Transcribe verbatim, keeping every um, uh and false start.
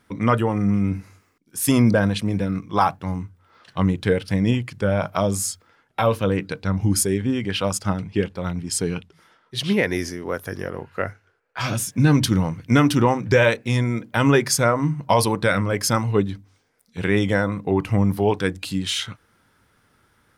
nagyon színben és minden látom, ami történik, de az elfelejtettem húsz évig, és aztán hirtelen visszajött. És milyen ízű volt a Nyalóka? Hát nem tudom, nem tudom, de én emlékszem, azóta emlékszem, hogy régen otthon volt egy kis